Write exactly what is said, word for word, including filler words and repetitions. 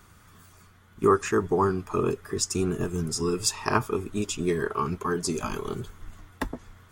Yorkshire-born poet Christine Evans lives half of each year on Bardsey Island.